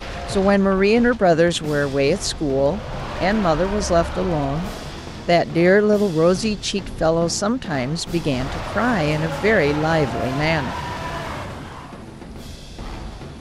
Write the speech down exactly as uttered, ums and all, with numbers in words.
So when Marie and her brothers were away at school and Mother was left alone, that dear little rosy-cheeked fellow sometimes began to cry in a very lively manner.